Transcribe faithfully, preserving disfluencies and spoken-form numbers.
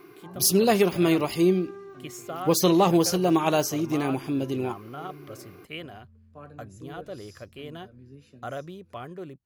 بسم الله الرحمن الرحيم وصلى الله وسلم على سيدنا محمد नाम्ना प्रसिद्धेन अज्ञात लेखकेन अरबी पाण्डुलिप्या